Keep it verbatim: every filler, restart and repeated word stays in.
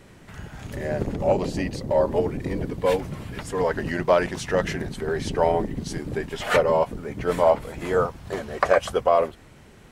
And all the seats are molded into the boat. It's sort of like a unibody construction. It's very strong. You can see that they just cut off and they trim off here and they attach to the bottoms.